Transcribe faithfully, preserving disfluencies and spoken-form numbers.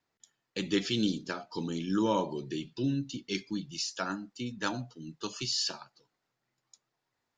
È definita come il luogo dei punti equidistanti da un punto fissato.